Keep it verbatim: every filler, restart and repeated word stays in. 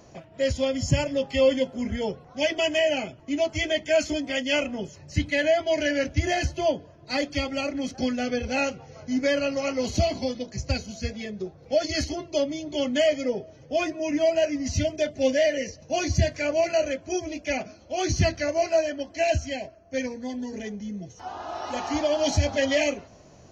de suavizar lo que hoy ocurrió. No hay manera y no tiene caso engañarnos. Si queremos revertir esto, hay que hablarnos con la verdad y verlo a los ojos lo que está sucediendo. Hoy es un domingo negro, hoy murió la división de poderes, hoy se acabó la república, hoy se acabó la democracia, pero no nos rendimos. Y aquí vamos a pelear